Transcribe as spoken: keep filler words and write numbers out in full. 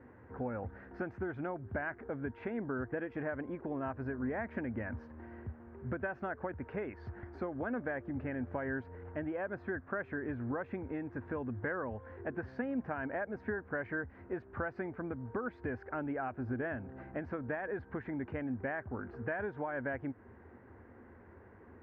coil, since there's no back of the chamber that it should have an equal and opposite reaction against. But that's not quite the case. So when a vacuum cannon fires and the atmospheric pressure is rushing in to fill the barrel, at the same time atmospheric pressure is pressing from the burst disc on the opposite end. And so that is pushing the cannon backwards. That is why a vacuum